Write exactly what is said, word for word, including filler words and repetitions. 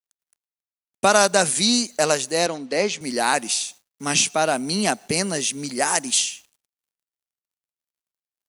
Para Davi elas deram dez milhares, mas para mim apenas milhares.